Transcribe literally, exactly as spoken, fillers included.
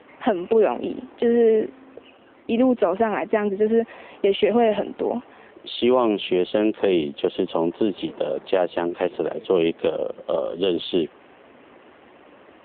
很不容易，就是一路走上来这样子，就是也学会了很多。希望学生可以就是从自己的家乡开始来做一个呃认识。